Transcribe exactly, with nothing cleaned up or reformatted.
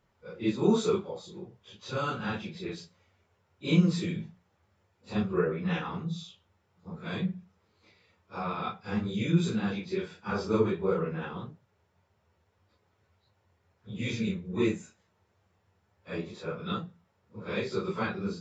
uh, is also possible to turn adjectives into temporary nouns, okay, uh, and use an adjective as though it were a noun, usually with a determiner. Okay, so the fact that there's